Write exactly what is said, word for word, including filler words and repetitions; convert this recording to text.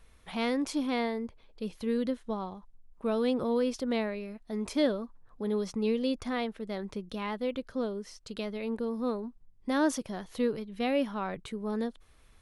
Hand to hand, they threw the ball, growing always the merrier, until, when it was nearly time for them to gather the clothes together and go home, Nausicaa threw it very hard to one of